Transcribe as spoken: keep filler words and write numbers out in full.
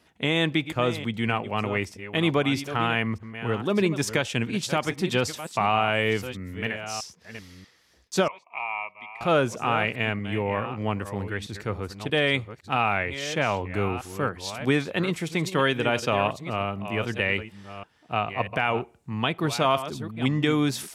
And because we do not want to waste anybody's time, we're limiting discussion of each topic to just five minutes. So, because I am your wonderful and gracious co-host today, I shall go first with an interesting story that I saw um, the other day uh, about Microsoft Windows